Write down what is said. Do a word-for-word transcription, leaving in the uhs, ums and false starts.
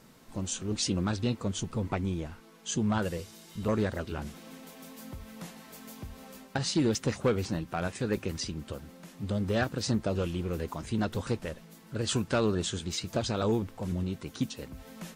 con su look sino más bien con su compañía, su madre, Doria Ragland. Ha sido este jueves en el Palacio de Kensington, donde ha presentado el libro de cocina To Heather, resultado de sus visitas a la Hub Community Kitchen.